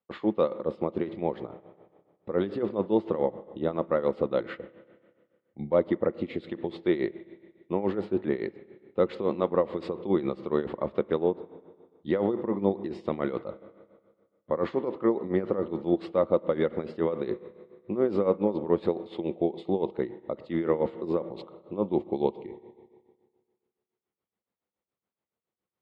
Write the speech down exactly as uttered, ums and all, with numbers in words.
Шута рассмотреть можно. Пролетев над островом, я направился дальше. Баки практически пустые, но уже светлеет, так что, набрав высоту и настроив автопилот, я выпрыгнул из самолета. Парашют открыл метрах в двухстах от поверхности воды, но и заодно сбросил сумку с лодкой, активировав запуск, надувку лодки.